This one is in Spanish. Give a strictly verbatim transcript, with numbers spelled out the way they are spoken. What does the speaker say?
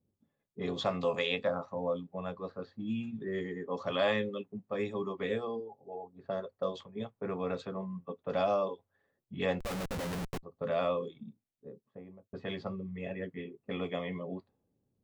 eh, usando becas o alguna cosa así, eh, ojalá en algún país europeo o quizás en Estados Unidos, pero por hacer un doctorado y eventualmente también un doctorado y eh, seguirme especializando en mi área, que, que es lo que a mí me gusta.